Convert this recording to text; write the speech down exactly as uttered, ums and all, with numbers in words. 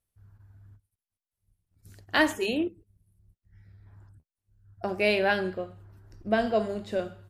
Ah, sí. Ok, banco. Banco mucho.